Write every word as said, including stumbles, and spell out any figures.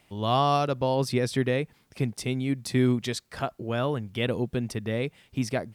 A lot of balls yesterday. Continued to just cut well and get open today. He's got